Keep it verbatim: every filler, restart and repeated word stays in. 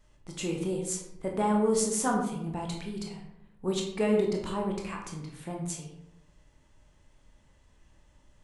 The truth is that there was something about Peter which goaded the pirate captain to frenzy.